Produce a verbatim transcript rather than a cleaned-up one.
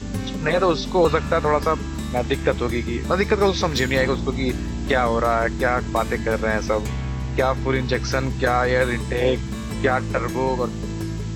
नहीं तो उसको हो सकता है थोड़ा सा दिक्कत होगी कि दिक्कत का तो समझ नहीं आएगा उसको कि क्या हो रहा है, क्या बातें कर रहे हैं सब, क्या फुल इंजेक्शन, क्या एयर इनटेक, क्या टर्बो और